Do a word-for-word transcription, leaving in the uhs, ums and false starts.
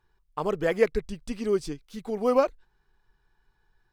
আমার ব্যাগে একটা টিকটিকি রয়েছে। কী করবো এবার?